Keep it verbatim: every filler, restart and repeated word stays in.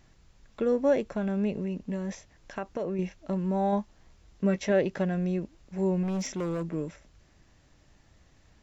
global economic weakness coupled with A more mature economy would mean slower growth